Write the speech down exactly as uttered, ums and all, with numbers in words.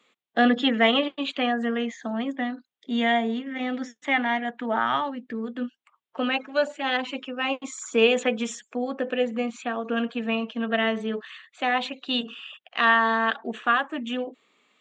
Ano que vem a gente tem as eleições, né, e aí vendo o cenário atual e tudo, como é que você acha que vai ser essa disputa presidencial do ano que vem aqui no Brasil? Você acha que, ah, o fato de o